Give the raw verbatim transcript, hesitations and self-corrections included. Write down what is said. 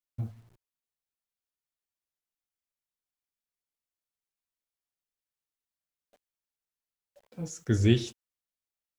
Das Gesicht.